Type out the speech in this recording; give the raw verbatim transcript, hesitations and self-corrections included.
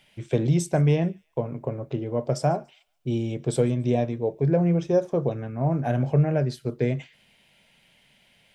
feliz también con, con lo que llegó a pasar. Y pues hoy en día digo, pues la universidad fue buena, ¿no? A lo mejor no la disfruté